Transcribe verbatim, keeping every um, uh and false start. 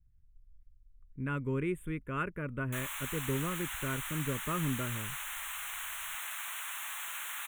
ਨਾਗੋਰੀ ਸਵੀਕਾਰ ਕਰਦਾ ਹੈ ਅਤੇ ਦੋਵਾਂ ਵਿਚਕਾਰ ਸਮਝੌਤਾ ਹੁੰਦਾ ਹੈ।